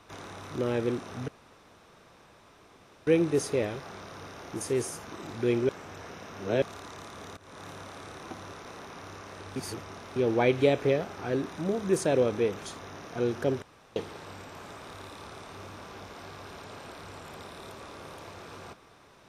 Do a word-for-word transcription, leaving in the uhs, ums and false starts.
Now I will bring this here. This is doing well, right? This a wide gap here. I'll move this arrow a bit. I'll come to it.